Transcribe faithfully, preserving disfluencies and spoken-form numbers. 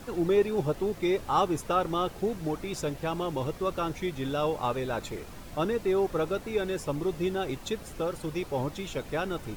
ઉમેર્યું હતું કે આ વિસ્તારમાં ખૂબ મોટી સંખ્યામાં મહત્વાકાંક્ષી જિલ્લાઓ આવેલા છે અને તેઓ પ્રગતિ અને સમૃદ્ધિના ઇચ્છિત સ્તર સુધી પહોંચી શક્યા નથી.